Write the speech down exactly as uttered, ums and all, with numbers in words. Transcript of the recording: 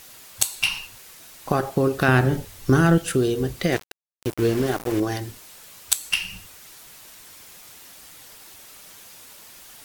Kot pol kare maro chwe matek e dwe me abung'wen.